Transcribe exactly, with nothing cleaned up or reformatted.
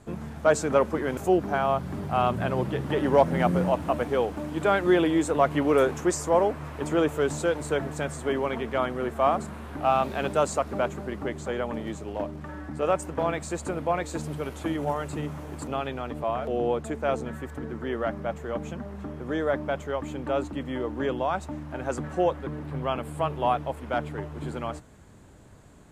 Basically, that'll put you in full power um, and it will get, get you rocking up a, up a hill. You don't really use it like you would a twist throttle. It's really for certain circumstances where you want to get going really fast, um, and it does suck the battery pretty quick, so you don't want to use it a lot. So that's the Bionex system. The Bionex system's got a two-year warranty. It's nineteen ninety-five or two thousand fifty with the rear rack battery option. The rear rack battery option does give you a rear light, and it has a port that can run a front light off your battery, which is a nice